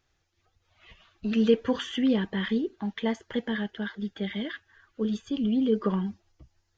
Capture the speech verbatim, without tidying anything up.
Il les poursuit à Paris en classe préparatoire littéraire au lycée Louis-le-Grand.